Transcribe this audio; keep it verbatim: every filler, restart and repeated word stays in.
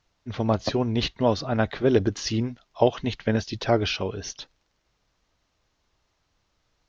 Informationen nicht nur aus einer Quelle beziehen, auch nicht wenn es die Tagesschau ist.